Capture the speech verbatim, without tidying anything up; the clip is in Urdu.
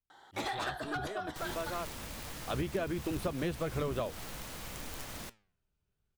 ابھی کے ابھی تم سب میز پر کھڑے ہو جاؤ.